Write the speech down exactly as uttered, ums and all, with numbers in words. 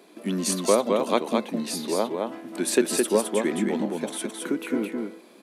Une histoire, on te raconte une histoire, de cette histoire tu es libre d'en faire ce que tu veux.